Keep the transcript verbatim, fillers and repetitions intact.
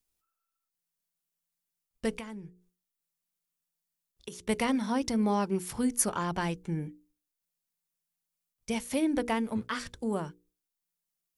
Begann. Ich begann heute Morgen früh zu arbeiten. Der Film begann um acht Uhr.